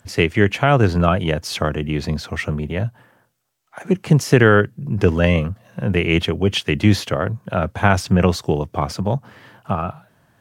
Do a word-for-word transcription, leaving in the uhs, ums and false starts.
Say if your child has not yet started using social media, I would consider delaying the age at which they do start, uh, past middle school if possible. Uh,